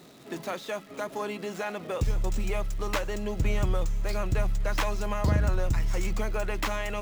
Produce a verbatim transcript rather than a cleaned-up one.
The top chef, got forty designer belt. O P F, look like the new B M F. Think I'm deaf, got stones in my right and left. How you crank up the car, ain't no